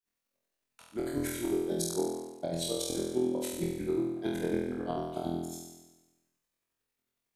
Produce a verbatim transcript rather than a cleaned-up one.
Looking through the scope, I saw several of the blue and very round lines.